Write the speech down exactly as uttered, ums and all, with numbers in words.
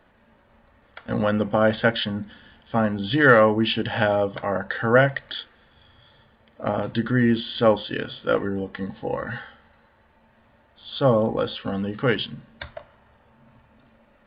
And when the bisection finds zero, we should have our correct uh, degrees Celsius that we were looking for. So let's run the equation.